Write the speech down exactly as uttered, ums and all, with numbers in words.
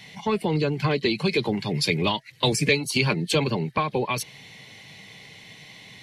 開放印太地區嘅共同承諾。奧斯汀此行將會同巴布亞